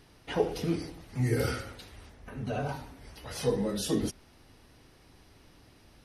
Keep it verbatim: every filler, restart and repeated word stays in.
helped him. Yeah. And uh, I thought I might have